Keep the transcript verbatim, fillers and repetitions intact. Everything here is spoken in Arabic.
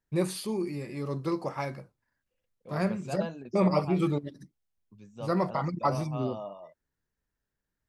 نفسه ي- يرد لكم حاجه. فاهم؟ بس زي انا اللي ما بتعملوا مع بصراحه زيزو اللي دلوقتي، زي ما بالظبط انا بتعملوا مع زيزو بصراحه دلوقتي.